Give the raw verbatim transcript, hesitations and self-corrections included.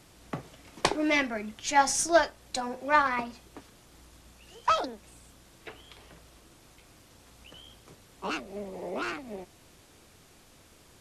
Remember, just look, don't ride. Thanks.